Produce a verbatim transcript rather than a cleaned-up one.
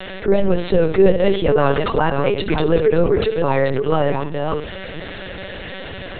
Ren was so good that he allowed his lab mate to be delivered over to fire and blood on Nell.